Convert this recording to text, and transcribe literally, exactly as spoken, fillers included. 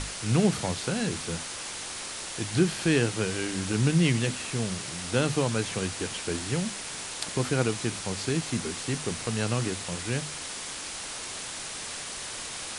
non française de faire, de mener une action d'information et de persuasion pour faire adopter le français, si possible, comme première langue étrangère